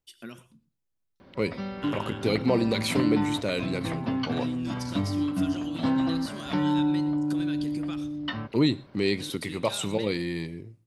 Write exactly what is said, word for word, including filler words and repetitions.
Alors, Oui. Alors que théoriquement, l'inaction mène juste à l'inaction, quoi, pour à moi. une autre action, enfin, genre, oui, une action a- amène quand même à quelque part. Oui, mais ce quelque quelque part, souvent amène. est.